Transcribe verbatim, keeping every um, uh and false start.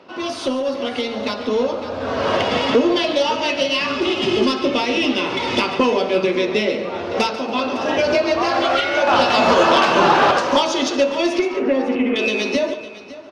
Pessoas, para quem não catou, o melhor vai ganhar uma tubaína. Tá boa, meu D V D? Tá tomando com meu D V D, ninguém vai dar boa. Ó, gente, depois quem quiser adquirir meu D V D,